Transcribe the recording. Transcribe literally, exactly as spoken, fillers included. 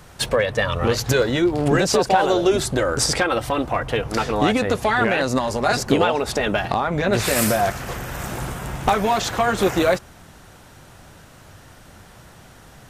spray it down, right? Let's do it. You rinse off all the loose dirt. This is kind of the fun part, too. I'm not going to lie to you. You get the fireman's nozzle. That's cool. You might want to stand back. I'm going to stand back. I've washed cars with you. I